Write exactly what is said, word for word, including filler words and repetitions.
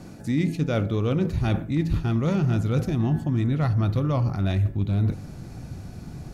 که در دوران تبعید همراه حضرت امام خمینی رحمت الله علیه بودند